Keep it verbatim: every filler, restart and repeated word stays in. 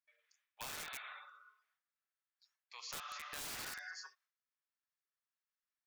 to subsidize, to